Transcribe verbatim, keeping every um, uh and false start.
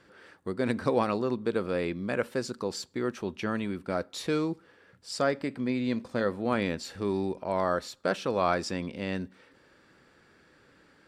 We're going to go on a little bit of a metaphysical, spiritual journey. We've got two psychic medium clairvoyants who are specializing in